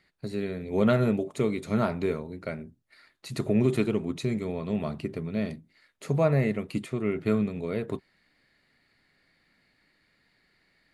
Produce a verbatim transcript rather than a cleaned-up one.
사실은 원하는 목적이 전혀 안 돼요. 그러니까 진짜 공도 제대로 못 치는 경우가 너무 많기 때문에 초반에 이런 기초를 배우는 거에